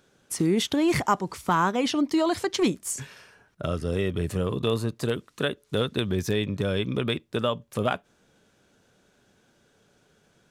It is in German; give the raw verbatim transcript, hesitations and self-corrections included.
in Österreich, aber Gefahr ist natürlich für die Schweiz. Also ich bin froh, dass er zurücktritt. Wir sind ja immer miteinander weg.